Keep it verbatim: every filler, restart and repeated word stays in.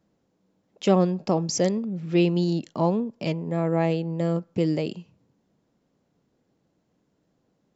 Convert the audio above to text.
John Thomson Remy Ong and Naraina Pillai